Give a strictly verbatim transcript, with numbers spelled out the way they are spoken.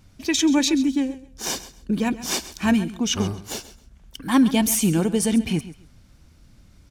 فکرشون باشیم دیگه. میگم همین گوش کن، من میگم سینا رو بذاریم پد